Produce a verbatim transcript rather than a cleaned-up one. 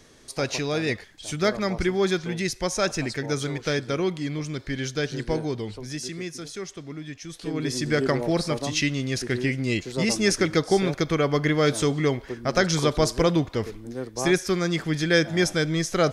ста человек. Сюда к нам привозят людей-спасателей, когда заметают дороги и нужно переждать непогоду. Здесь имеется все, чтобы люди чувствовали себя комфортно в течение нескольких дней. Есть несколько комнат, которые обогреваются углем, а также запас продуктов. Средства на них выделяет местная администрация.